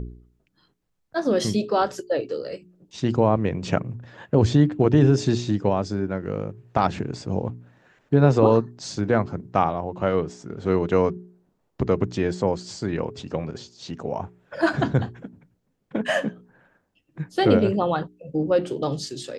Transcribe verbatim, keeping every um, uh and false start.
那什么嗯，西瓜之类的嘞？西瓜勉强。哎，我西我第一次吃西瓜是那个大学的时候，因为那时候哇，食量很大，然后快饿死了，所以我就不得不接受室友提供的西瓜。所以你对，平常完全不会主动吃水